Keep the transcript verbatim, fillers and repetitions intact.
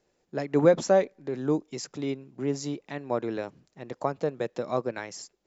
Like the website, the look is clean, breezy and modular, and the content better organized.